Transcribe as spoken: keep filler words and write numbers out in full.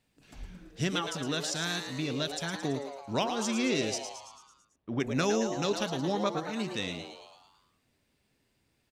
him out to the left side and being left tackle, raw as he is, with no no type of warm up or anything.